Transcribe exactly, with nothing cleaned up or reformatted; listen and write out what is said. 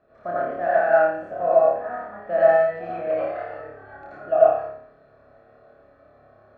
wanted to support the G B H lot.